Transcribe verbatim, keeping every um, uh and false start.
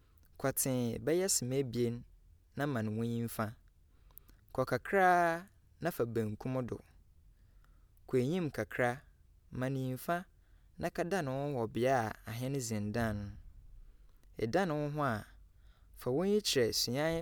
Kɔtee bɛyɛ sema ebien na ma no wo nyimfa. Kɔ kakra na fa benkum do. Kɔ enyim kakra, ma ne nyimfa na kɛda ne ho wɔ bea a ahɛn dzi ndan no. Edan wo ho a, fa w'enyi kyerɛ suan